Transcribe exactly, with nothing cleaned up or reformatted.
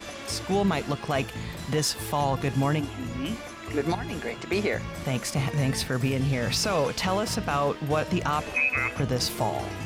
School might look like this fall. Good morning. Mm-hmm. Good morning. Great to be here. Thanks to thanks for being here. So tell us about what the op for this fall.